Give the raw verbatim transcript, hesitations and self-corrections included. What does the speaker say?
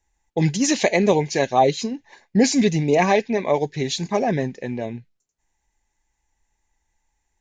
Um diese Veränderung zu erreichen, müssen wir die Mehrheiten im Europäischen Parlament ändern.